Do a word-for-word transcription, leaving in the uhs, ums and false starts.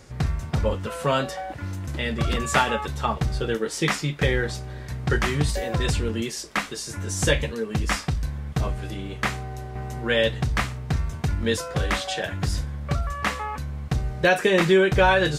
about the front and the inside of the tongue. So there were sixty pairs produced in this release. This is the second release of the red misplaced checks. That's gonna do it, guys. I just